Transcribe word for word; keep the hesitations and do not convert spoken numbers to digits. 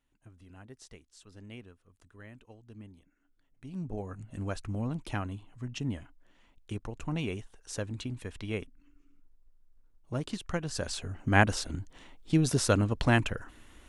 of the United States was a native of the Grand Old Dominion, being born in Westmoreland County, Virginia, April twenty-eighth, seventeen fifty-eight. Like his predecessor, Madison, he was the son of a planter.